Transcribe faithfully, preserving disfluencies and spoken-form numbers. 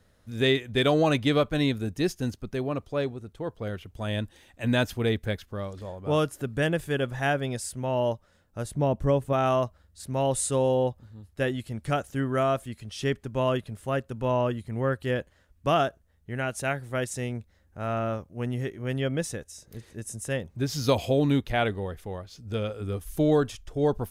they they don't want to give up any of the distance, but they want to play what the tour players are playing, and that's what Apex Pro is all about. Well, it's the benefit of having a small a small profile, small sole mm-hmm. that you can cut through rough, you can shape the ball, you can flight the ball, you can work it, but you're not sacrificing uh, when you hit, when you have miss hits. It, it's insane. This is a whole new category for us. The the Forge Tour